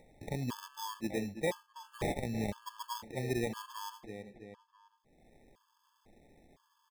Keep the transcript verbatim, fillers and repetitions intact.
del